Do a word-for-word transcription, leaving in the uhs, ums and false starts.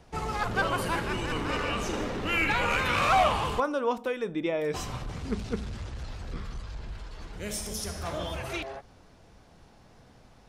¿Cuándo el boss toilet diría eso? Esto se acabó.